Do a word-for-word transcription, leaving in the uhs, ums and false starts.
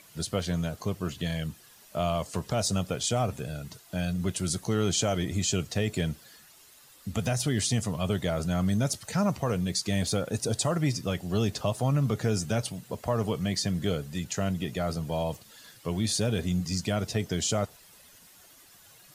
especially in that Clippers game, uh, for passing up that shot at the end, and which was a clearly shot he, he should have taken. But that's what you're seeing from other guys now. I mean, that's kind of part of Nick's game. So it's, it's hard to be like really tough on him because that's a part of what makes him good, the trying to get guys involved. But we've said it. He, he's got to take those shots.